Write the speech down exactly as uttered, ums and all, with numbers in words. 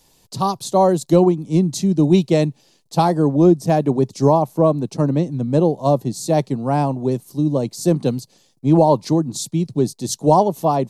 top stars going into the weekend. Tiger Woods had to withdraw from the tournament in the middle of his second round with flu-like symptoms. Meanwhile, Jordan Spieth was disqualified